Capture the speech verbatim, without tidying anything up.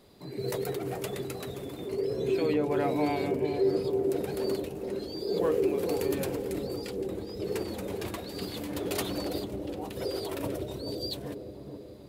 Show you what I'm um, working with over here.